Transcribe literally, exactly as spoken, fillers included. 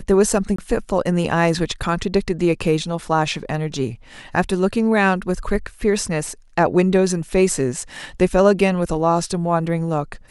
There was something fitful in the eyes which contradicted the occasional flash of energy. After looking round with quick fierceness at windows and faces, they fell again with a lost and wandering look.